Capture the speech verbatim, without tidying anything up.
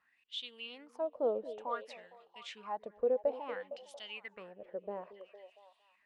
She leaned so close towards her that she had to put up a hand to steady the babe at her back.